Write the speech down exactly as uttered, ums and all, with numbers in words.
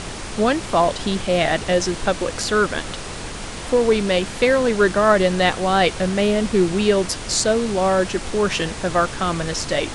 one fault he had as a public servant, for we may fairly regard in that light a man who wields so large a portion of our common estate.